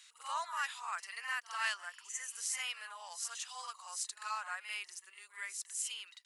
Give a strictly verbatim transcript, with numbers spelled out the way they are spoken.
With all my heart, and in that dialect which is the same in all, such holocaust to God I made as the new grace beseemed.